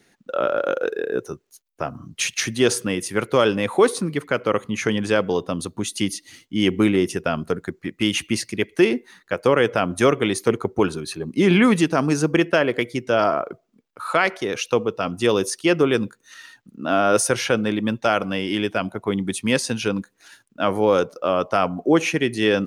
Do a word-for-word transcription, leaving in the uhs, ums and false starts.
этот, там, чудесные эти виртуальные хостинги, в которых ничего нельзя было там запустить, и были эти там только пи эйч пи-скрипты, которые там дергались только пользователям. И люди там изобретали какие-то хаки, чтобы там делать скедулинг э, совершенно элементарный или там какой-нибудь месседжинг, вот, э, там очереди